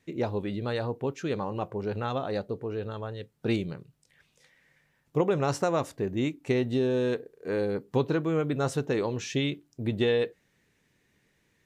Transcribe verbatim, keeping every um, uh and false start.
Ja ho vidím a ja ho počujem a on ma požehnáva a ja to požehnávanie príjmem. Problém nastáva vtedy, keď e, potrebujeme byť na svätej omši, kde